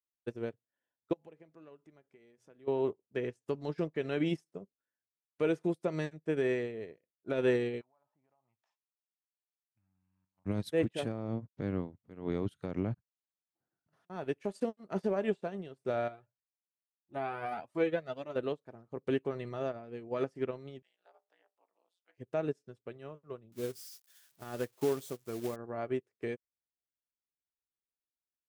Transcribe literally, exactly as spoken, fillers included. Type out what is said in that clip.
ver. Como por ejemplo la última que salió de stop motion que no he visto, pero es justamente de la de No la he de hecho, escuchado, pero, pero voy a buscarla. ah, de hecho hace un- hace varios años la, la fue ganadora del Oscar a mejor película animada la de Wallace y Gromit y la batalla por los vegetales en español o en inglés, ah, The Curse of the Were Rabbit, que